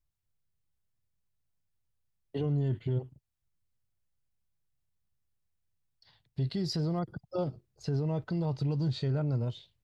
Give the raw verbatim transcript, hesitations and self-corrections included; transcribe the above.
İroni yapıyor. Peki sezon hakkında sezon hakkında hatırladığın şeyler neler?